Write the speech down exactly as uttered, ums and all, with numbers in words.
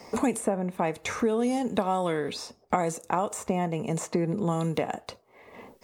one point seven five trillion dollars is outstanding in student loan debt.